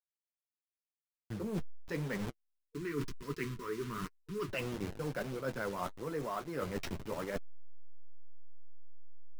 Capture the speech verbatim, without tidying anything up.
咁證明咁你要攞證據㗎嘛？咁個定年都好緊要啦，就係話如果你話呢樣嘢存在嘅，